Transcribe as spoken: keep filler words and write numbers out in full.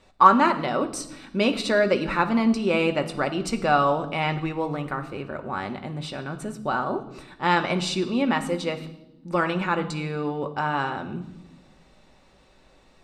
On that note, make sure that you have an N D A that's ready to go, and we will link our favorite one in the show notes as well. Um, and shoot me a message if learning how to do um,